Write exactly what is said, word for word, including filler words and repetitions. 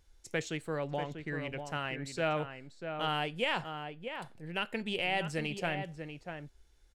especially for a long especially period, a long of, time. period so, of time. So, uh, yeah, uh, yeah, there's not going to be ads anytime. Ads anytime.